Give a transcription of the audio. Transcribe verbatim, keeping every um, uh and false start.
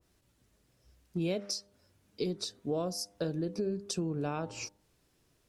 Yet it was a little too large.